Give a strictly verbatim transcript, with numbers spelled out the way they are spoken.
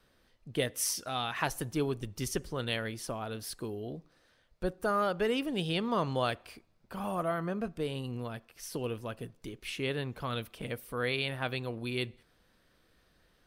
gets uh, has to deal with the disciplinary side of school. But uh, but even him, I'm like, God, I remember being like sort of like a dipshit and kind of carefree and having a weird